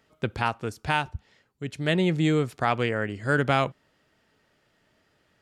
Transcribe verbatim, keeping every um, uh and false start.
The Pathless Path, which many of you have probably already heard about.